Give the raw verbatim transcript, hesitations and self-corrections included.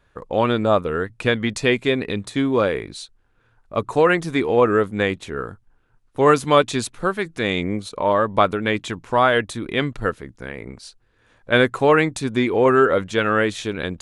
on another can be taken in two ways, according to the order of nature, forasmuch as perfect things are by their nature prior to imperfect things, and according to the order of generation and